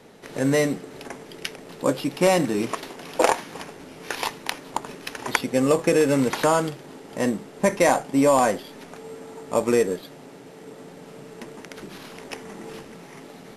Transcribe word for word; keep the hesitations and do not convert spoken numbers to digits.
And then what you can do is you can look at it in the sun and pick out the eyes of letters.